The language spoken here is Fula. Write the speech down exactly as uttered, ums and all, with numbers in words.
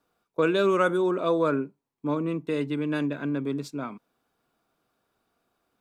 ko lewru rabiul awwal mawninte e jibinande annabi l'islam.